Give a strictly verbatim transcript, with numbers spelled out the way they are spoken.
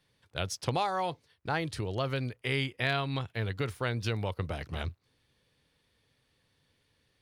That's tomorrow, nine to eleven a.m. And a good friend, Jim, welcome back, man.